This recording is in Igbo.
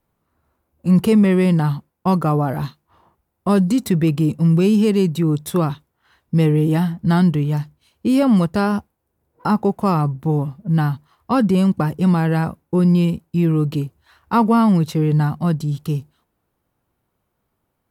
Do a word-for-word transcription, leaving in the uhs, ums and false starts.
nke mere na ọ gawara. Ọ dịtụbeghị mgbe ihere dị otu a mere ya na ndụ ya. Ihe mmụta akụkọ a bụ na ọ dị mkpa ịmara onye iro gị. Agwọ ahụ chere na ọ dị ike.